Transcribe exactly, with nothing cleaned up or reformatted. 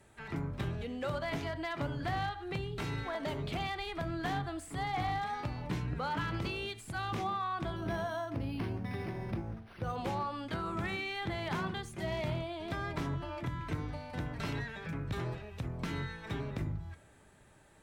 You know they could never love me when they can't even love themselves. But I need someone to love me, someone to really understand.